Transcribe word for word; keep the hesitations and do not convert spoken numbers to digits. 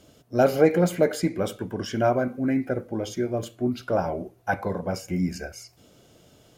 Les regles flexibles proporcionaven una interpolació dels punts clau a corbes llises.